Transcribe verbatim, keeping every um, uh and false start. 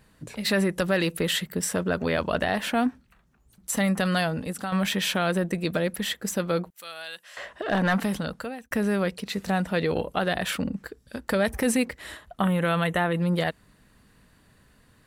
És ez itt a belépési küszöb legújabb adása. Szerintem nagyon izgalmas, és az eddigi belépési küszöbökből nem feltétlenül következő, vagy kicsit rendhagyó adásunk következik, amiről majd Dávid mindjárt